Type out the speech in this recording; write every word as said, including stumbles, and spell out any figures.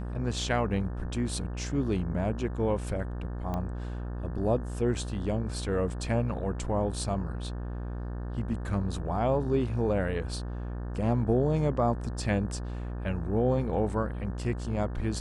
and the shouting produce a truly magical effect upon a bloodthirsty youngster of ten or twelve summers. He becomes wildly hilarious, gamboling about the tent and rolling over and kicking up his